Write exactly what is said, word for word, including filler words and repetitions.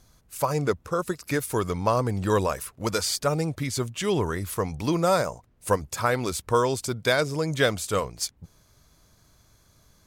Find the perfect gift for the mom in your life with a stunning piece of jewelry from Blue Nile. From timeless pearls to dazzling gemstones,